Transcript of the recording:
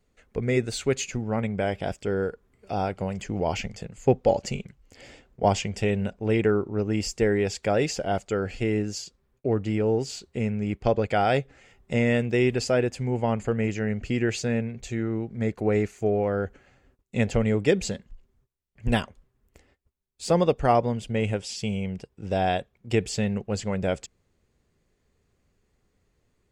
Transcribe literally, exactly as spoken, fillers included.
but made the switch to running back after uh, going to Washington football team. Washington later released Derrius Guice after his ordeals in the public eye, and they decided to move on from Adrian Peterson to make way for Antonio Gibson. Now, some of the problems may have seemed that Gibson was going to have to